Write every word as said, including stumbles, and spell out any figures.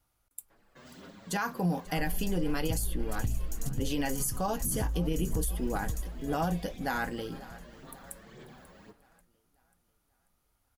Giacomo era figlio di Maria Stuart, regina di Scozia, ed Enrico Stuart, Lord Darnley.